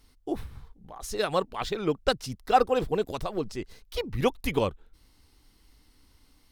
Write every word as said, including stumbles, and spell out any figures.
উফ্! বাসে আমার পাশের লোকটা চিৎকার করে ফোনে কথা বলছে। কি বিরক্তিকর!